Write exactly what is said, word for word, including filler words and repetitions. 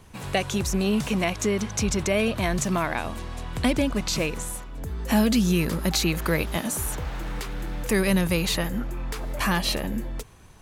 that keeps me connected to today and tomorrow. I bank with Chase. How do you achieve greatness? Through innovation, passion,